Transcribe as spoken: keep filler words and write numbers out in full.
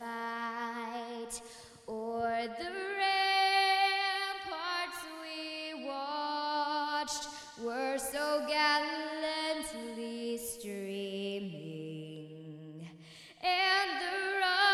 fight o'er the ramparts we watched were so gallantly streaming, and the